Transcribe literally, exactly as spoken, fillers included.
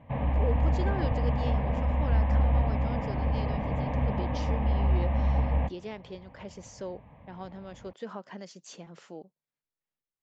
我不知道有这个电影，我是后来看完《伪装者》的那段时间，特别痴迷于谍战片，就开始搜，然后他们说最好看的是《潜伏》。